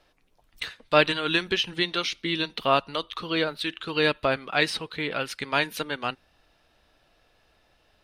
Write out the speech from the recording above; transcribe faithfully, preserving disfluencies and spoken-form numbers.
Bei den Olympischen Winterspielen traten Nordkorea und Südkorea beim Eishockey als gemeinsame Mannschaft an.